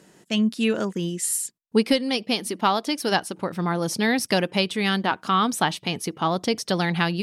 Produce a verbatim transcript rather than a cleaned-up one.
Thank you, Elise. We couldn't make Pantsuit Politics without support from our listeners. Go to patreon.com slash pantsuitpolitics to learn how you